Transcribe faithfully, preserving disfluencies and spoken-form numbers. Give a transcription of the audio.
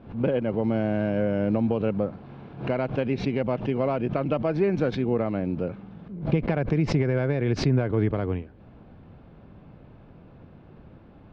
bene, come non potrebbe. Caratteristiche particolari, tanta pazienza sicuramente. Che caratteristiche deve avere il sindaco di Palagonia?